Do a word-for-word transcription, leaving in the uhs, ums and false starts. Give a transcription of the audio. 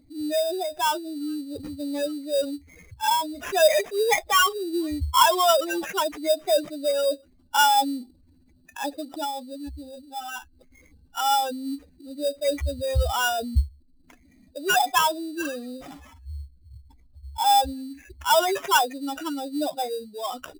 nearly hit a thousand views, which is amazing. Um, so if we hit a thousand views, I will at least try to do a face reveal. Um, I think y'all will be happy with that. Um, we'll do a face reveal. Um, if we hit a thousand views, um, I always try because my camera's not very work,